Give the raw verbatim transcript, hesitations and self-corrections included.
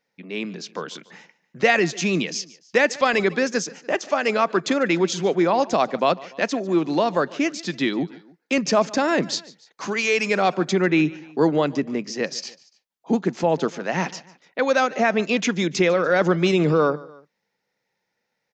You name this person. That is genius. That's finding a business. That's finding opportunity, which is what we all talk about. That's what we would love our kids to do in tough times. Creating an opportunity where one didn't exist. Who could falter for that? And without having interviewed Taylor or ever meeting her